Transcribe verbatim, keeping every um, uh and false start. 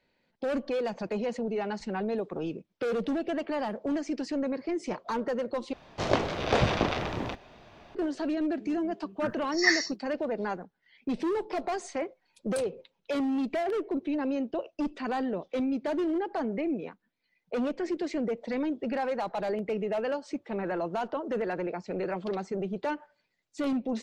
porque la Estrategia de Seguridad Nacional me lo prohíbe. Pero tuve que declarar una situación de emergencia antes del conflicto. Que no se había invertido en estos cuatro años en los que usted ha gobernado. Y fuimos capaces de, en mitad del confinamiento, instalarlo, en mitad de una pandemia, en esta situación de extrema gravedad para la integridad de los sistemas de los datos, desde la Delegación de Transformación Digital, se impulsó